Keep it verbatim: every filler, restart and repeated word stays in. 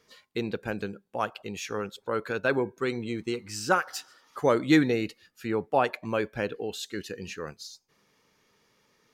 independent bike insurance broker. They will bring you the exact quote you need for your bike, moped, or scooter insurance.